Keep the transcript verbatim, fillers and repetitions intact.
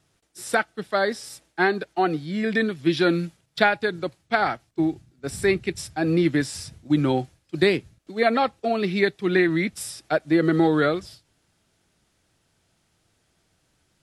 sacrifice and unyielding vision charted the path to the Saint Kitts and Nevis we know today. We are not only here to lay wreaths at their memorials,